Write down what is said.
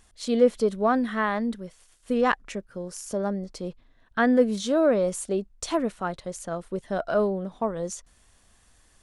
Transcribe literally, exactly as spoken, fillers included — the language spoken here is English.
She lifted one hand with theatrical solemnity, and luxuriously terrified herself with her own horrors.